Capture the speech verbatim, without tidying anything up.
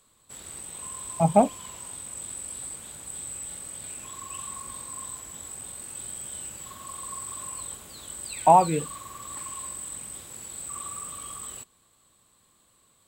Aha. Abi